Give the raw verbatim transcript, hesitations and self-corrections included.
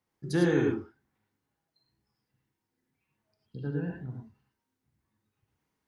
Do. Did I do it? No.